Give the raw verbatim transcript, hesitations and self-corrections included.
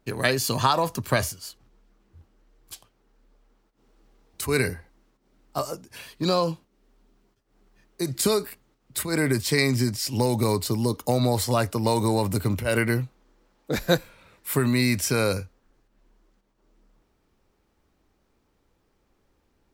Yeah, right? So hot off the presses. Twitter. Uh, you know, it took Twitter to change its logo to look almost like the logo of the competitor for me to